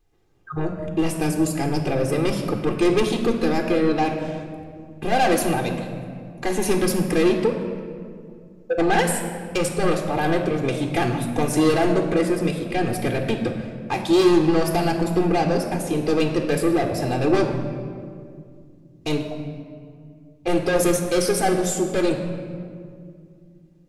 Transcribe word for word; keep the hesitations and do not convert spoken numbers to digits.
la estás buscando a través de México, porque México te va a querer dar rara vez una beca, casi siempre es un crédito. Además, es con los parámetros mexicanos, considerando precios mexicanos, que repito, aquí no están acostumbrados a ciento veinte pesos la docena de huevo. Entonces, eso es algo súper importante.